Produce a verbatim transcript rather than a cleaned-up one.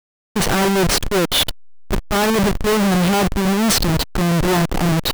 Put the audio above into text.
His eyelids twitched. The fire before him had for an instant gone black out.